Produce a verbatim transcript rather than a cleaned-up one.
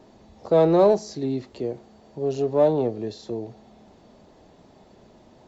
канал сливки выживание в лесу